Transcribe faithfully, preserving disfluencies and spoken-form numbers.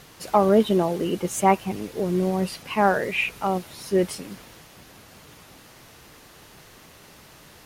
It was originally the second or Norse parish of Sutton.